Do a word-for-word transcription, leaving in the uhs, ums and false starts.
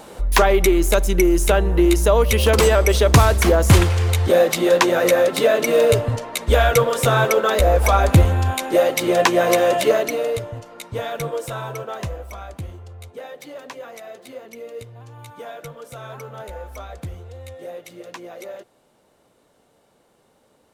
Friday, Saturday, Sunday, so she show me a me party I say. Yeah, Jenny, yeah, Jenny, yeah, no more sign on a five. Yeah, Jenny, yeah, Jenny, yeah, no more sign on a five. Yeah, Jenny, yeah, Jenny, yeah, no more sign on a five. Yeah, Jenny, yeah.